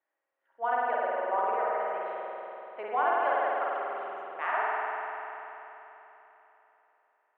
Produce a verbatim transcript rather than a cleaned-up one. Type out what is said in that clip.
want to feel like they belong in your organization. They want to feel like their contributions matter.